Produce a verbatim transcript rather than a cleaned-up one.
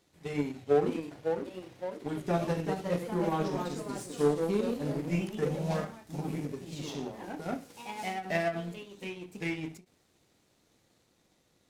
the hole. We've done then the effleurage, which is the stroking, and we did the more moving the tissue after. And the